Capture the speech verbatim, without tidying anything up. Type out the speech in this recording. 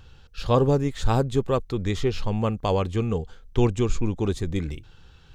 সর্বাধিক সাহায্যপ্রাপ্ত দেশের সম্মান পাওয়ার জন্য তোড়জোড় শুরু করেছে দিল্লি